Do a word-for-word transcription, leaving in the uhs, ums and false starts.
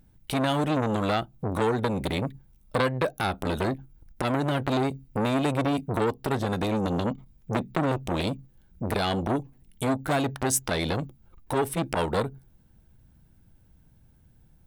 കിനൌരിൽ നിന്നുള്ള golden green, red ആപ്പിളുകൾ, തമിഴ്നാട്ടിലെ നീലഗിരി ഗോത്ര ജനതയിൽ നിന്നും വിത്തുള്ള പുളി, ഗ്രാമ്പു, യൂക്കാലിപ്റ്റസ് തൈലം, കോഫി പൗഡർ,